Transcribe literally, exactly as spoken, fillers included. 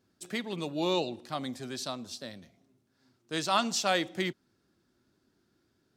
There's people in the world coming to this understanding. There's unsaved people